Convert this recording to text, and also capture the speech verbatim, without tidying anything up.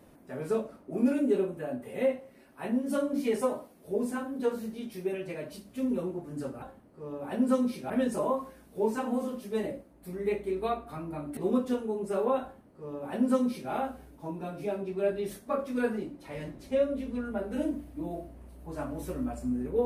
자, 그래서 오늘은 여러분들한테 안성시에서 고삼 저수지 주변을 제가 집중 연구 분석한 그 안성시가 하면서 고삼 호수 주변에 둘레길과 관광, 농어촌 공사와 그 안성시가 건강휴양지구라든지 숙박지구라든지 자연체험지구를 만드는 요 고삼 호수를 말씀드리고